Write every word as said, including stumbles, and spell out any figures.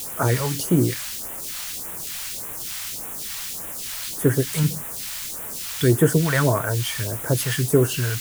I O T， 就是 in 对，就是物联网安全，它其实就是